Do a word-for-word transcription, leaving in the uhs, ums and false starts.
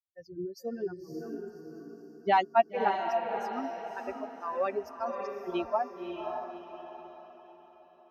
No es solo la fauna única. Ya el Parque de la Conservación ha reportado varios casos, al igual